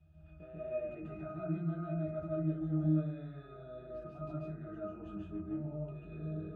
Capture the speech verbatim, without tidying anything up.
και καθαρή είναι ένα καθαρή. Εγώ εξ ονόματι εργαζόσουν στο Δήμο.